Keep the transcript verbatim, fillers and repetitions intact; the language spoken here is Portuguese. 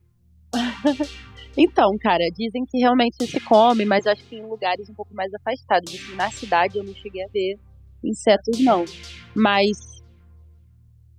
Então, cara, dizem que realmente se come, mas acho que em lugares um pouco mais afastados. Assim, na cidade eu não cheguei a ver insetos, não. Mas